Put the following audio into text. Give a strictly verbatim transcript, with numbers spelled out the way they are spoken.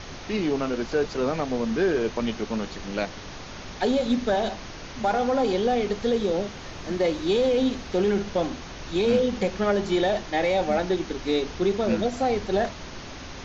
B union ரிசர்ச்ல தான் நம்ம வந்து பண்ணிட்டு இருக்கோம்னு வச்சுக்கோங்களேன். ஐயா, இப்ப பரவலா எல்லா இடத்துலயும் இந்த ஏஐ தொழில்நுட்பம், ஏஐ டெக்னாலஜியில நிறைய வளர்ந்துகிட்டு இருக்கு. குறிப்பா விவசாயத்துல